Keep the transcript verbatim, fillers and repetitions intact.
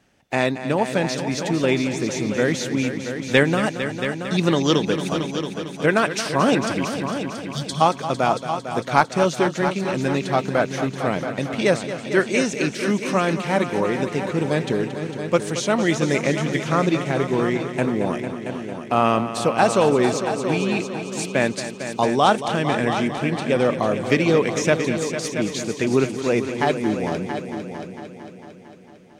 And no offense to these two ladies, they seem very sweet. They're not even a little bit funny. They're not trying to be funny. They talk about the cocktails they're drinking, and then they talk about true crime. And P S, there is a true crime category that they could have entered, but for some reason they entered the comedy category and won. Um, so as always, we spent a lot of time and energy putting together our video acceptance speech that they would have played had we won.